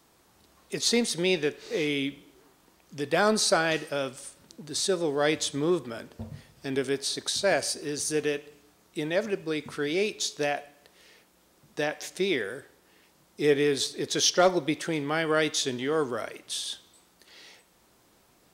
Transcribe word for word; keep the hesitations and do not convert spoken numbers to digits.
It seems to me that a, the downside of the civil rights movement and of its success is that it inevitably creates that, that fear. It is, it's a struggle between my rights and your rights.